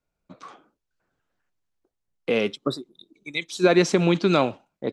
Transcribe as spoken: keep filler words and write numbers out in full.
É, tipo assim, e nem precisaria ser muito, não. É